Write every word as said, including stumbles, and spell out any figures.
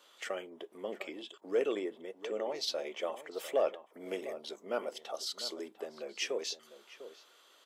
Trained monkeys readily admit to an ice age after the flood. Millions of mammoth tusks leave them no choice.